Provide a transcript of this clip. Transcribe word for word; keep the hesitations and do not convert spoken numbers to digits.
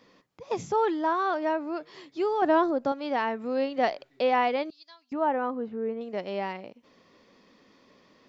that is so loud you are rude you are the one who told me that I'm ruining the A I then now you are the one who is ruining the A I